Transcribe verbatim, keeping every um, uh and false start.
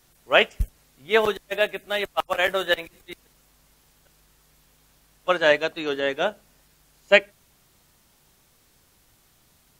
Right. ये हो जाएगा कितना, ये पावर ऐड हो जाएंगे, ऊपर जाएगा तो ये हो जाएगा सेक